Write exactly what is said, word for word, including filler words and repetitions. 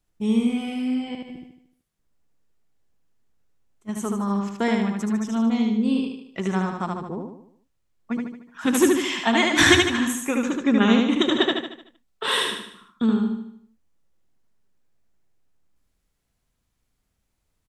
ええ、じゃあその太いもちもちの麺にうずらの卵、おいあれなんか少なくないうん。